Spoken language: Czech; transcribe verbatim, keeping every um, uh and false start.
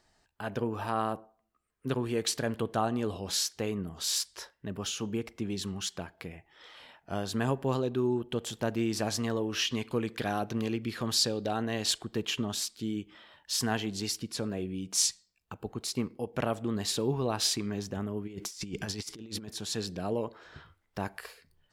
A druhá, druhý extrém, totální lhostejnost nebo subjektivismus také. Z mého pohledu to, co tady zaznělo už několikrát, měli bychom se o dané skutečnosti snažit zjistit co nejvíc. A pokud s tím opravdu nesouhlasíme s danou věcí a zjistili jsme, co se zdalo, tak